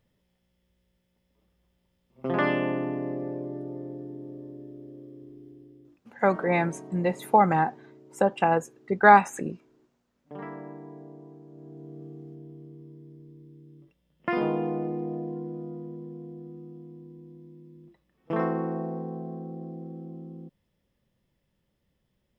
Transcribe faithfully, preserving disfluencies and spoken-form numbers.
Programs in this format, such as Degrassi.